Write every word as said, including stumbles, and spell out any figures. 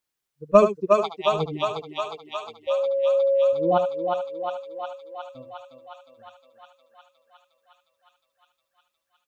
The boat, the boat, the boat, the boat, the boat, the boat,